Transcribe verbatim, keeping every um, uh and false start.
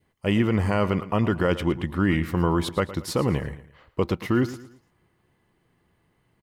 I even have an undergraduate degree from a respected seminary. But the truth